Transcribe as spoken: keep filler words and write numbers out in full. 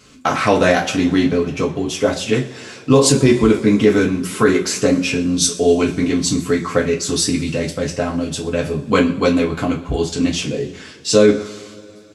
at how they actually rebuild a job board strategy. Lots of people have been given free extensions or will have been given some free credits or C V database downloads or whatever when, when they were kind of paused initially. So